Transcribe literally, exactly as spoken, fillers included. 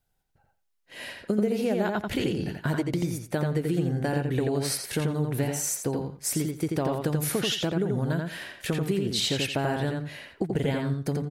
Under hela april hade bitande vindar blåst från nordväst och slitit av de första blommorna från vildkörsbären och bränt de